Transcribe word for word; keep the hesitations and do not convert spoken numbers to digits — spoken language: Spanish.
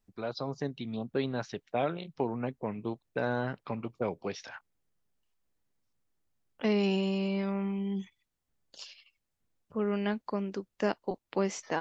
reemplaza un sentimiento inaceptable por una conducta, conducta opuesta. Eh, mm, por una conducta opuesta.